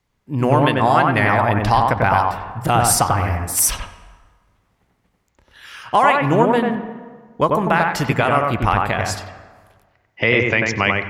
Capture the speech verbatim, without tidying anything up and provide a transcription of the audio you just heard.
Norman on now and talk about the science. All right, Norman, welcome back to the Godarchy podcast. Hey, thanks, Mike.